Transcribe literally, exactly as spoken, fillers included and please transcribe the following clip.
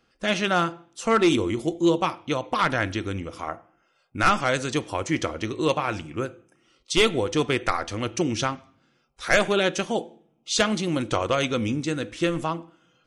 但是呢，村里有一户恶霸要霸占这个女孩，男孩子就跑去找这个恶霸理论，结果就被打成了重伤。抬回来之后，乡亲们找到一个民间的偏方，